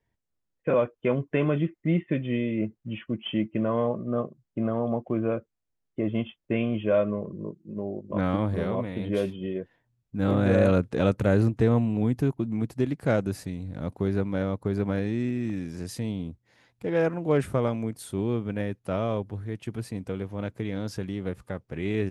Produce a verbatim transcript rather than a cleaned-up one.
sei lá, que é um tema difícil de discutir, que não, não, que não é uma coisa que a gente tem já no, no, no nosso, Não, no nosso dia a realmente. dia. Não, Pois é, é, ela, ela traz um tema muito, muito delicado, assim. É uma coisa, é uma coisa mais, assim, que a galera não gosta de falar muito sobre, né, e tal, porque, tipo assim, tá levando a criança ali, vai ficar presa.